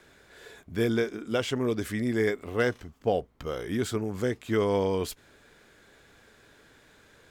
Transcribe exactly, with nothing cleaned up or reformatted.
del, lasciamelo definire, rap pop. Io sono un vecchio